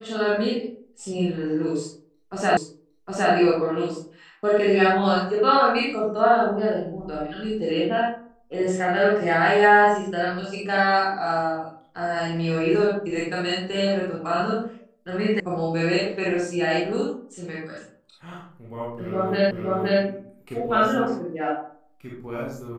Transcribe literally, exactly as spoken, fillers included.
Yo dormir sin luz. O sea, o sea, digo, con luz. Porque, digamos, yo puedo dormir con toda la bulla del mundo. A mí no me interesa el escándalo que haya, si está la música ah, ah, en mi oído directamente retumbando. No me interesa como un bebé, pero si hay luz, sí me cuesta. Wow, pero, Entonces, pero entonces, qué es más de la pasa oscuridad. que puedas